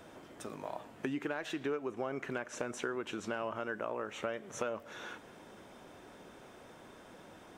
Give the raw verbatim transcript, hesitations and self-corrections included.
to them all. But you can actually do it with one Kinect sensor, which is now one hundred dollars, right? So